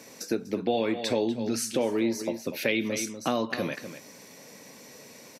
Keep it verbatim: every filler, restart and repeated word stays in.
The boy told the stories of the famous alchemist.